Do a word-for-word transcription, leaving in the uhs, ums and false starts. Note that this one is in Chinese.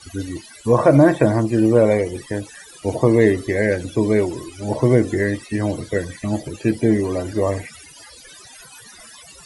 自己。我很难想象就是未来有一天我会为别人做为我我会为别人牺牲我的个人生活，这对于我来说还是